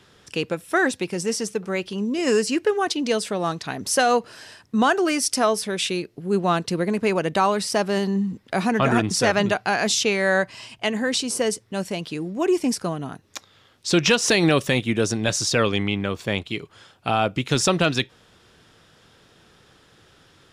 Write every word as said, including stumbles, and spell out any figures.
But first, because this is the breaking news, you've been watching deals for a long time. So Mondelez tells Hershey, we want to, we're going to pay, what, one dollar seven, one hundred seven a share. And Hershey says, no, thank you. What do you think's going on? So just saying no, thank you doesn't necessarily mean no, thank you. Uh, because sometimes it